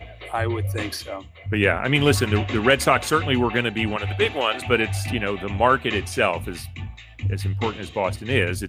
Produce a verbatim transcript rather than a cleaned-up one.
I would think so. But yeah, I mean, listen, the, the Red Sox certainly were going to be one of the big ones, but it's, you know, the market itself is as important as Boston is. It,